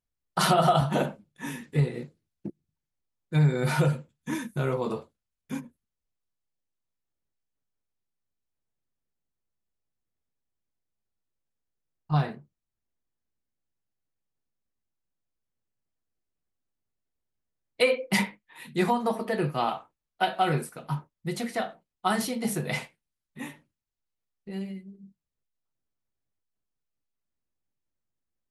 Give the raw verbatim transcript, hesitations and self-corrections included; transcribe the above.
あははええ、うん。なるほど。はい。え、日本のホテルがあ、あるんですか？あ、めちゃくちゃ安心ですね。えー